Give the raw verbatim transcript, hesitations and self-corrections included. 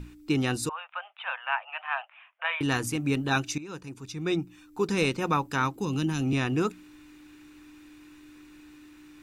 Tiền nhàn rỗi vẫn trở lại ngân hàng. Đây là diễn biến đáng chú ý ở Thành phố Hồ Chí Minh. Cụ thể, theo báo cáo của Ngân hàng Nhà nước,